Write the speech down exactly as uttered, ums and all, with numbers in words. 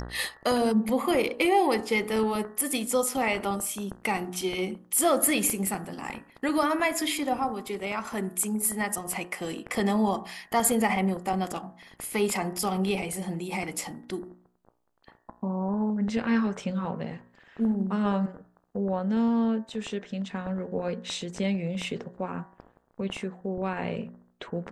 呃，不会，因为我觉得我自己做出来的东西，感觉只有自己欣赏得来。如果要卖出去的话，我觉得要很精致那种才可以。可能我到现在还没有到那种非常专业还是很厉害的程度。哦，你这爱好挺好的诶。嗯嗯，我呢，就是平常如果时间允许的话，会去户外徒步。